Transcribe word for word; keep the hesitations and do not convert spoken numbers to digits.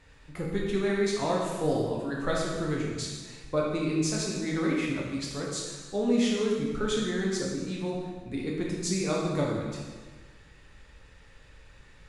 Capitularies are full of repressive provisions, but the incessant reiteration of these threats only shows the perseverance of the evil and the impotency of the government.